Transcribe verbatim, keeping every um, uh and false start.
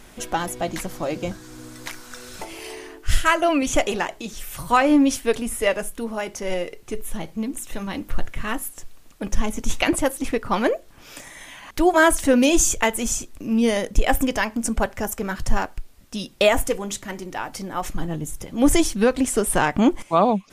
Spaß bei dieser Folge. Hallo Michaela, ich freue mich wirklich sehr, dass du heute dir Zeit nimmst für meinen Podcast und heiße dich ganz herzlich willkommen. Du warst für mich, als ich mir die ersten Gedanken zum Podcast gemacht habe, die erste Wunschkandidatin auf meiner Liste. Muss ich wirklich so sagen. Wow.